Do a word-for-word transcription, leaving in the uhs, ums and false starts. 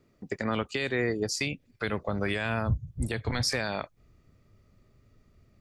gente que no lo quiere y así, pero cuando ya, ya comencé a,